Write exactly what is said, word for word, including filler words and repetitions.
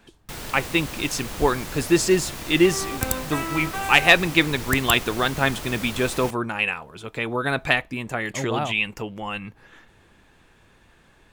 I think it's important because this is, it is, the we. I haven't given the green light. The runtime's going to be just over nine hours, okay? We're going to pack the entire trilogy oh, wow. into one.